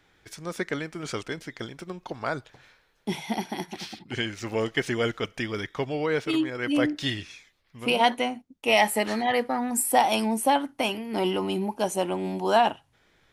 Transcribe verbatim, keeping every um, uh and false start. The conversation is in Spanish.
Esto no se calienta en el sartén, se calienta en un comal. Y supongo que es igual contigo, de cómo voy a hacer mi Sí, arepa sí. aquí, ¿no? Fíjate que hacer una arepa en un, sa- en un sartén no es lo mismo que hacerlo en un budar.